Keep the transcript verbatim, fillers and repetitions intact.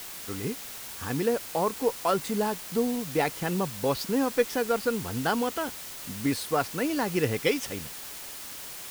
हरूले हामीलाई अर्को अल्छी लाग्दो व्याख्यानमा बस्ने अपेक्षा गर्छन् भन्दा म त विश्वास नै लागिरहेकै छैन।